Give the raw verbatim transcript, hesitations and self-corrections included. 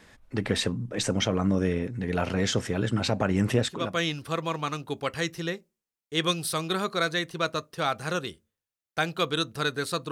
de que se, estamos hablando de, de las redes sociales, unas apariencias. Informer माननकु पठाइथिले एवं संग्रह करा जायथिबा तथ्य आधार रे तांको विरुद्ध रे देश